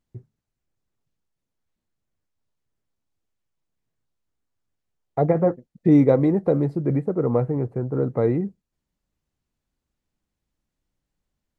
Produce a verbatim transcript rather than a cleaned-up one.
Acá ta- sí, gamines también se utiliza, pero más en el centro del país.